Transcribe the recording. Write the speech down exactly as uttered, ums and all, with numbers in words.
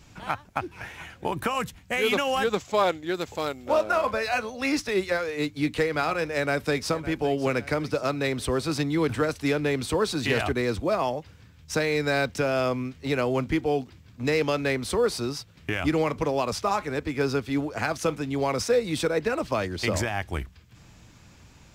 Well, Coach, hey, you're you know the, what? You're the fun. You're the fun. Well, uh, no, but at least it, uh, it, you came out, and, and I think some people, think so, when it comes to unnamed sources, and you addressed the unnamed sources yeah. yesterday as well, saying that, um, you know, when people name unnamed sources, yeah. you don't want to put a lot of stock in it, because if you have something you want to say, you should identify yourself. Exactly.